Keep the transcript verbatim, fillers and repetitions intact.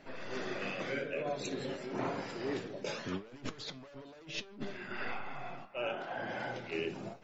You ready for some revelation?